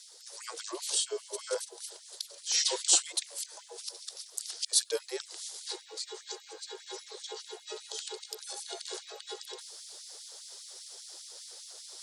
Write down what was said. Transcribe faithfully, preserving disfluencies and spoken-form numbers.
on the roof, so uh, short and sweet. It's a done deal.